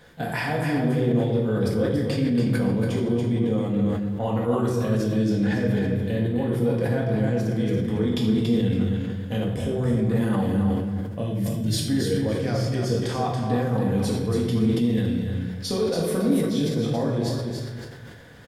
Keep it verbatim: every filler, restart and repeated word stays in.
Uh, have your way in all the earth. Let your kingdom come. Let your will be done on earth as it is in heaven. And in order for that to happen, there has to be a breaking in and a pouring down of the Spirit. Like it's a top down. It's a breaking in. So for me, it's just an artist.